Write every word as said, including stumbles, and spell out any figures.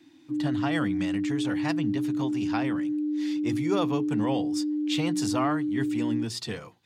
Ton hiring managers are having difficulty hiring. If you have open roles, chances are you're feeling this too.